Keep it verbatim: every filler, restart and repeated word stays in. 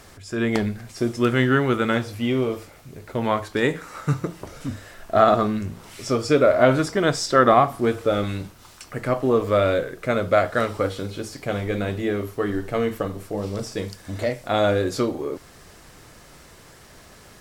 We're sitting in Sid's living room with a nice view of the Comox Bay. um, so Sid, I, I was just going to start off with um, a couple of uh, kind of background questions just to kind of get an idea of where you were coming from before enlisting. Okay. Uh, so